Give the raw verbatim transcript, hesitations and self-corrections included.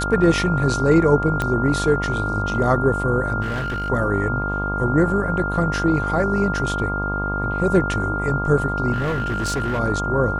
expedition has laid open to the researchers of the geographer and the antiquarian a river and a country highly interesting and hitherto imperfectly known to the civilized world.